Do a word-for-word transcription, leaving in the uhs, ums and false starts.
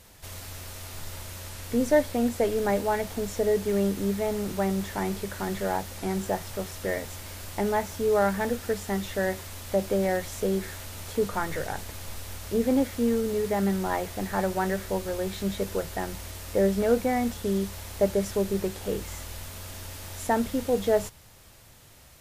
These are things that you might want to consider doing even when trying to conjure up ancestral spirits, unless you are one hundred percent sure that they are safe to conjure up. Even if you knew them in life and had a wonderful relationship with them, there is no guarantee that this will be the case. Some people just